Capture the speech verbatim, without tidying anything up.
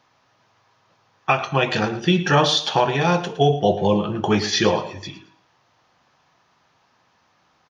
Ac mae ganddi dros toriad o bobl yn gweithio iddi.